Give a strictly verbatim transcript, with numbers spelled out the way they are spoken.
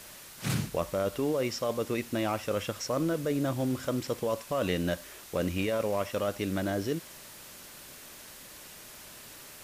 وفاة وإصابة اثني عشر شخصا بينهم خمسة أطفال وانهيار عشرات المنازل